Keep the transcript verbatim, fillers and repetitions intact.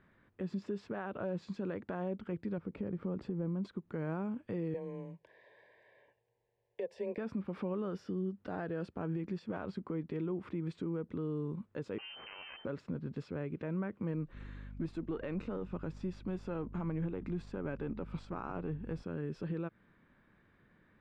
Jeg synes, det er svært, og jeg synes heller ikke, der er et rigtigt og forkert i forhold til, hvad man skulle gøre. Øhm, jeg tænker sådan fra forlagets side, der er det også bare virkelig svært at gå i dialog, fordi hvis du er blevet, altså sådan er det desværre ikke i Danmark, men hvis du er blevet anklaget for racisme, så har man jo heller ikke lyst til at være den, der forsvarer det. Altså, så heller